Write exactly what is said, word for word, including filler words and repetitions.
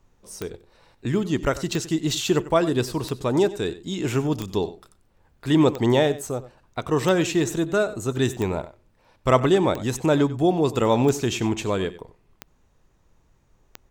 Люди практически исчерпали ресурсы планеты и живут в долг. Климат меняется, окружающая среда загрязнена. Проблема ясна любому здравомыслящему человеку.